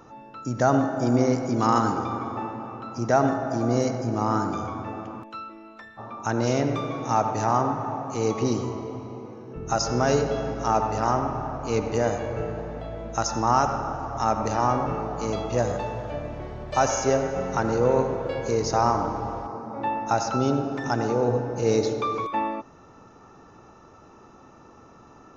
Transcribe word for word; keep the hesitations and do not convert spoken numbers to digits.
इदम इमे इमानि, इदम इमे इमानि। अनेन आभ्याम एभि, अस्मै आभ्याम एभ्यः, अस्मात् आभ्याम एभ्यः। अस्य अनयोः एषाम्, अस्मिन् अनयोः एषु।